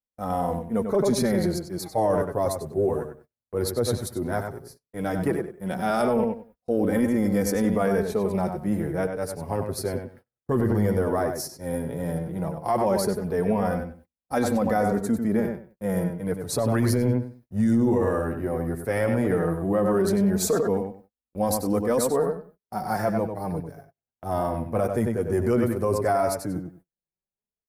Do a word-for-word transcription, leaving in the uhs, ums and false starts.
Um, you know, coaching change is, is hard across the board, but especially for student athletes. And I get it. And I don't hold anything against anybody that chose not to be here. That, that's one hundred percent perfectly in their rights. And, and, you know, I've always said from day one, I just want guys that are two feet in. And, and if for some reason you or, you know, your family or whoever is in your circle wants to look elsewhere, I, I have no problem with that. Um, but I think that the ability for those guys to